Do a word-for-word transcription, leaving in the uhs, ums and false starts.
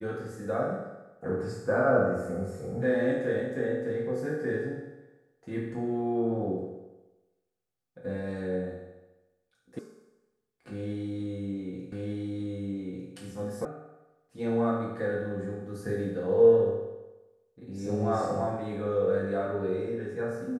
De outra cidade? É outra cidade, sim, sim. Tem, tem, tem, tem, com certeza. Tipo, é, que, que, que são de São Paulo. Tinha um amigo que era do Juco do Seridó, e Sim, uma, uma sim. amiga é de Aroeiras, e assim